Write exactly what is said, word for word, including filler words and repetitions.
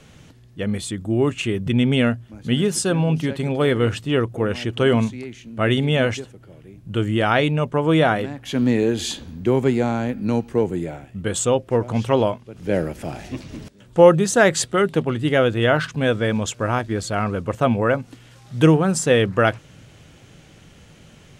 Jam i sigurt që e dini mirë, megjithse mund t'ju tingëllojë vështirë kur e shitoj unë, parimi është do vijaj no provojaj. Beso por kontrollo. Por disa ekspertë të politikave të jashtme dhe mospërhapjes së armëve bërthamore druhen se brak